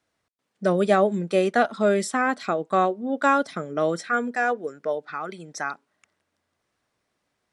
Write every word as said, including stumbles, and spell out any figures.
老友唔記得去沙頭角烏蛟騰路參加緩步跑練習